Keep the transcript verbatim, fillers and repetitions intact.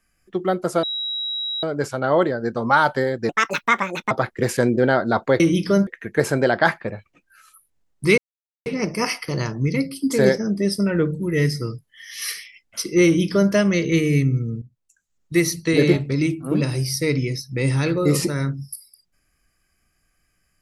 tu planta de zanahoria, de tomate, de las papas, las papas crecen de una, las puedes, y con... crecen de la cáscara. De la cáscara, mirá qué interesante, sí. Es una locura eso. Eh, y contame, eh, desde ¿De películas ¿Mm? y series, ¿ves algo? Y o si... sea...